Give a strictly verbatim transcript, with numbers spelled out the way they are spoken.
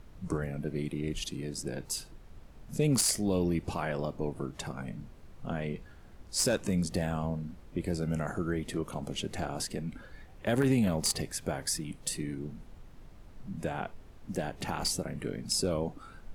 brand of A D H D is that things slowly pile up over time. I set things down because I'm in a hurry to accomplish a task, and everything else takes backseat to that that task that I'm doing. So